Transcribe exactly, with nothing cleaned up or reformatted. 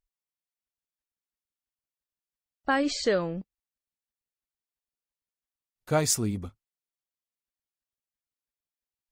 paixão, Kaislība,